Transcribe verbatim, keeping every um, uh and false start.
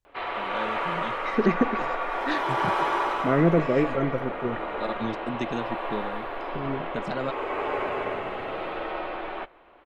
معلوماتك ضعيفة انت في الكورة. اه مش قد كده في الكورة. مم. طب تعالى بقى